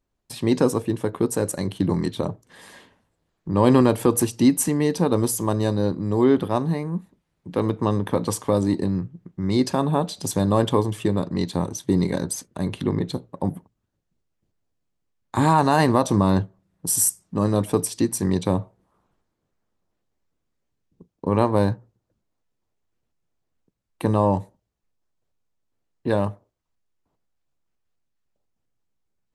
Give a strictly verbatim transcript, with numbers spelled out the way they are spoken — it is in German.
Meter ist auf jeden Fall kürzer als ein Kilometer. neunhundertvierzig Dezimeter, da müsste man ja eine Null dranhängen, damit man qua- das quasi in Metern hat. Das wären neuntausendvierhundert Meter, ist weniger als ein Kilometer. Ob- Ah, nein, warte mal. Es ist neunhundertvierzig Dezimeter, oder? Weil, genau, ja.